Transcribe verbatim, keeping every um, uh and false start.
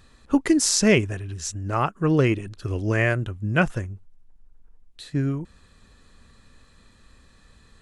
Who can say that it is not related to the land of nothing, to